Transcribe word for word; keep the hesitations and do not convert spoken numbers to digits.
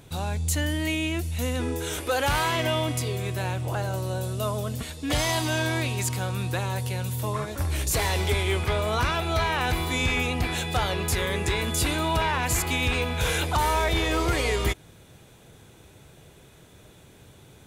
Hard to leave him, but I don't do that well alone. Memories come back and forth. San Gabriel, I'm laughing. Fun turned into asking, are you really?